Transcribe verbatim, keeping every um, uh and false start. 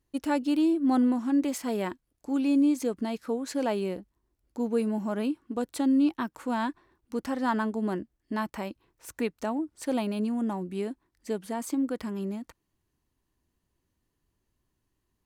दिथागिरि मनम'हन देसाईआ कुलीनि जोबनायखौ सोलायो, गुबै महरै बच्चननि आखुआ बुथारजानांगौमोन, नाथाय स्क्रिप्टआव सोलायनायनि उनाव बियो जोबजासिम गोथाङैनो थायो।